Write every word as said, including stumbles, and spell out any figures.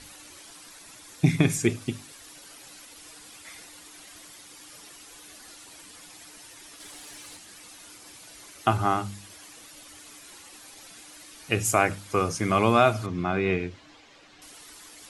Sí. Ajá. Exacto. Si no lo das, pues nadie.